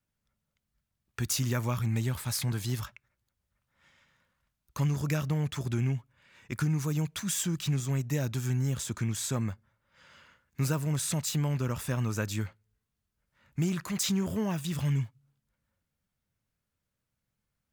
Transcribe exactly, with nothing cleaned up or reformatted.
Peut-il y avoir une meilleure façon de vivre ? Quand nous regardons autour de nous et que nous voyons tous ceux qui nous ont aidés à devenir ce que nous sommes, nous avons le sentiment de leur faire nos adieux. Mais ils continueront à vivre en nous.